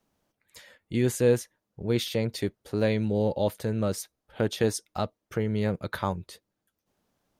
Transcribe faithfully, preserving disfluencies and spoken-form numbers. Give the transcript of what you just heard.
Users wishing to play more often must purchase a premium account.